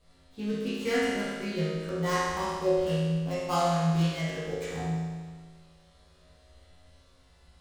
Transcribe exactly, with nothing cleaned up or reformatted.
He would be certain of freedom from that possible pain by following the inevitable trend.